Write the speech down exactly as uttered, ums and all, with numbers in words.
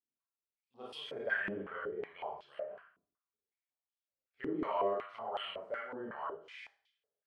Let's look at the January components right now. Here we are around February, March.